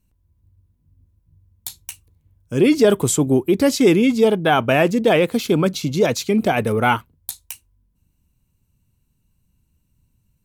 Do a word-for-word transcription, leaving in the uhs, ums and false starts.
Rijiyar Kusugu ita ce rijiyar da Bayajidda ya kashe maciji a cikinta a Daura.